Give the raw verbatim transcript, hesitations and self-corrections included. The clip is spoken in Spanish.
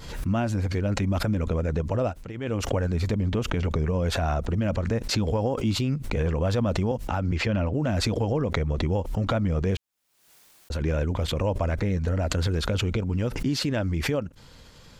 más decepcionante imagen de lo que va de temporada. Primeros cuarenta y siete minutos, que es lo que duró esa primera parte, sin juego y sin, que es lo más llamativo, ambición alguna, sin juego, lo que motivó un cambio de salida de Lucas Torró para que entrara tras el descanso Iker Muñoz, y sin ambición.